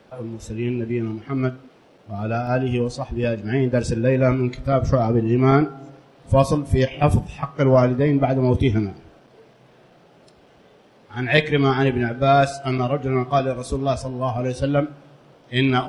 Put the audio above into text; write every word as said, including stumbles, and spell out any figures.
المرسلين نبينا محمد وعلى آله وصحبه أجمعين. درس الليلة من كتاب شعب الإيمان، فصل في حفظ حق الوالدين بعد موتهما. عن عكرمة عن ابن عباس أن رجلا قال لرسول الله صلى الله عليه وسلم: إن